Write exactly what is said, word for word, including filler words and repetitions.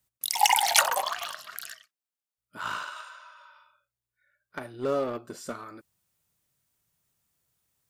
I love the sound.